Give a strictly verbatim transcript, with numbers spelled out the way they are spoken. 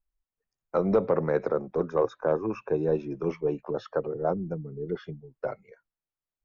Han de permetre en tots els casos que hi hagi dos vehicles carregant de manera simultània.